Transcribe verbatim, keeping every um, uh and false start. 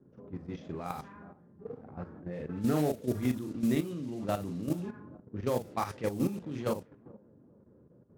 que existe lá, é, não ocorrido em nenhum lugar do mundo. O Geoparque é o único geoparque